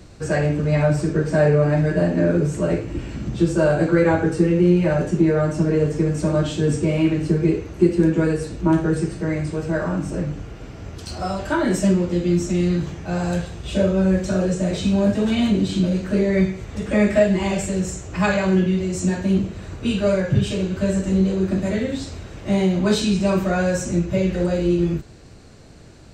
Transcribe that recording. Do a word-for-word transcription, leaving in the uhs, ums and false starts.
Exciting for me. I was super excited when I heard that note. It was like just a, a great opportunity uh, to be around somebody that's given so much to this game and to get, get to enjoy this, my first experience with her, honestly. Uh, kind of the same what they've been saying. Uh, Shova told us that she wanted to win, and she made it clear, clear and cut and asked us how y'all want to do this. And I think we grow to appreciate it because at the end of the day, we're competitors. And what she's done for us and paved the way to even